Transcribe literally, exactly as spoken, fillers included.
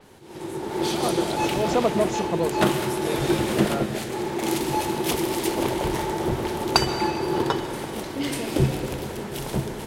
هو ثبت نفسه خلاص.